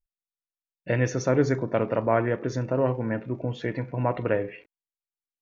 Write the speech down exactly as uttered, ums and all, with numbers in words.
É necessário executar o trabalho e apresentar o argumento do conceito em formato breve.